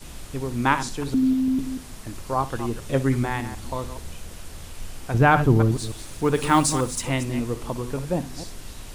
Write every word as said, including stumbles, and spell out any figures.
They were masters and property of every man in Carthage, as afterwards were the Council of Ten in the Republic of Venice.